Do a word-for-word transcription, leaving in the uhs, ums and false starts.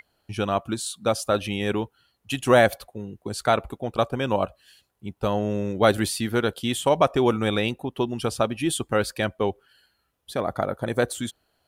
Indianapolis gastar dinheiro de draft com, com esse cara, porque o contrato é menor. Então, wide receiver aqui, só bater o olho no elenco, todo mundo já sabe disso. Paris Campbell, sei lá, cara, canivete suíço